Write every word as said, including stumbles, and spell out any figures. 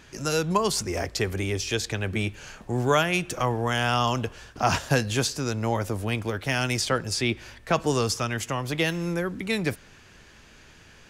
The, most of the activity is just going to be right around uh, just to the north of Winkler County. Starting to see a couple of those thunderstorms. Again, they're beginning to